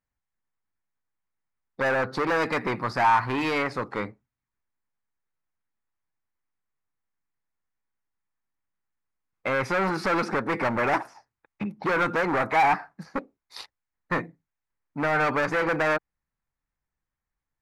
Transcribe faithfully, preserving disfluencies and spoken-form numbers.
Pero chile de qué tipo, o sea, ají es o qué. Esos son los que pican, ¿verdad? Yo no tengo acá. No, no, pero sí he contado